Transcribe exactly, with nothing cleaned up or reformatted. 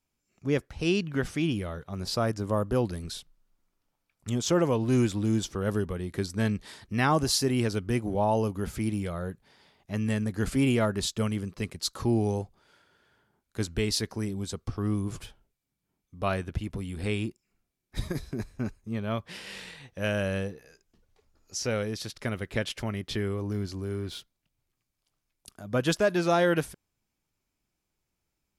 We have paid graffiti art on the sides of our buildings. You know, it's sort of a lose-lose for everybody, because then now the city has a big wall of graffiti art, and then the graffiti artists don't even think it's cool because basically it was approved by the people you hate, you know? Uh, so it's just kind of a catch twenty-two, a lose-lose. Uh, but just that desire to...